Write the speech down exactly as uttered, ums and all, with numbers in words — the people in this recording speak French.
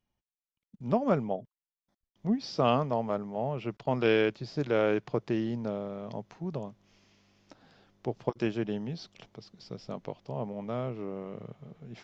Normalement. Oui, sain, normalement. Je prends les, tu sais, la- les protéines euh, en poudre pour protéger les muscles, parce que ça c'est important. À mon âge, euh, il